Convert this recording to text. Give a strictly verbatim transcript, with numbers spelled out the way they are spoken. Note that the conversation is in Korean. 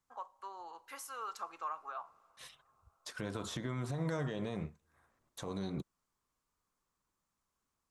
것도 필수적이더라고요. 그래서 지금 생각에는 저는